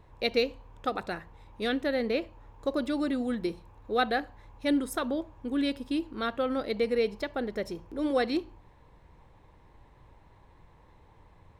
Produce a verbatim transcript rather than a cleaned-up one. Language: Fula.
ete toɓata yontere nde koko jogori wulde wadda hendu saɓo ngul yekkiki ma tolno e degré ji capanɗe tati ɗum waɗi